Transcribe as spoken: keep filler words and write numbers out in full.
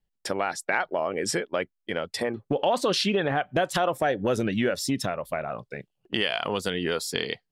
to last that long, is it? Like, you know, ten. Well, also, she didn't have that title fight wasn't a U F C title fight, I don't think. Yeah, it wasn't a U F C.